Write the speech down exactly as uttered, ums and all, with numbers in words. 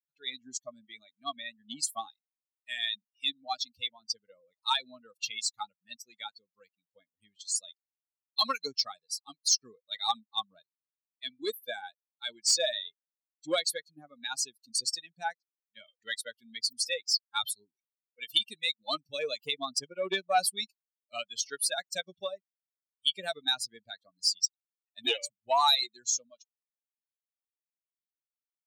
Doctor Andrews coming and being like, no, man, your knee's fine. And him watching Kayvon Thibodeau, like, I wonder if Chase kind of mentally got to a breaking point where he was just like, I'm going to go try this. I'm screw it. Like, I'm I'm ready. And with that, I would say, do I expect him to have a massive, consistent impact? No. Do I expect him to make some mistakes? Absolutely. But if he could make one play like Kayvon Thibodeau did last week, uh, the strip sack type of play, he could have a massive impact on this season. And that's yeah. why there's so much